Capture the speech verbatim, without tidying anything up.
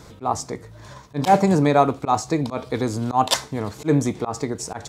plastic. The entire thing is made out of plastic, but it is not, you know, flimsy plastic. It's actually